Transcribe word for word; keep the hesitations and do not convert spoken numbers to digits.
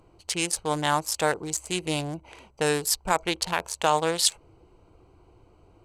entities will now start receiving those property tax dollars